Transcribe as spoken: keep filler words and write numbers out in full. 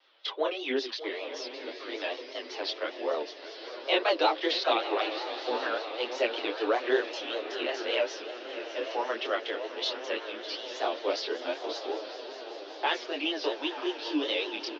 twenty years experience in the pre-med and test prep world, and by Doctor Scott Wright, former Executive Director of T N T S A S and former Director of Admissions at U T Southwestern Medical School. Ask Nadine is a weekly Q and A we do